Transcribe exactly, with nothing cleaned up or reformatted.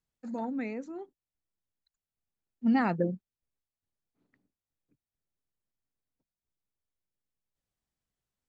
É bom mesmo? Nada.